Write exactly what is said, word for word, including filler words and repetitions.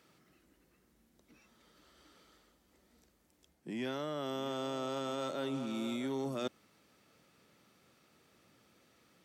يا أيها